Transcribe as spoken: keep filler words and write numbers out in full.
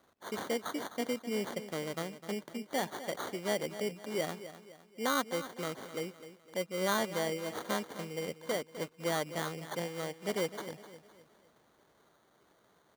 She said she studied music a little, and confessed that she read a good deal. Novels mostly, as the library was constantly equipped with well-bound general literature.